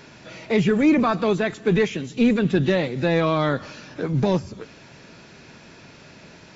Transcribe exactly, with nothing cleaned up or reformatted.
As you read about those expeditions, even today, they are both